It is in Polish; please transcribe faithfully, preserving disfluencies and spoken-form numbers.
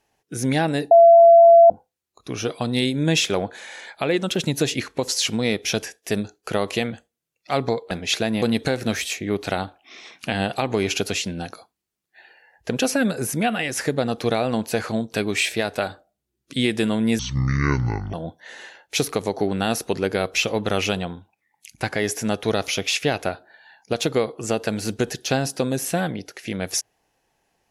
zmiany, którzy o niej myślą, ale jednocześnie coś ich powstrzymuje przed tym krokiem, albo myślenie, albo niepewność jutra, albo jeszcze coś innego. Tymczasem zmiana jest chyba naturalną cechą tego świata i jedyną niezmienną. Wszystko wokół nas podlega przeobrażeniom. Taka jest natura wszechświata. Dlaczego zatem zbyt często my sami tkwimy w